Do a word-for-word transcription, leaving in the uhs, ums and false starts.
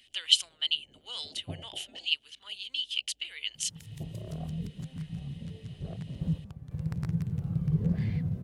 There are still many in the world who are not familiar with my unique experience.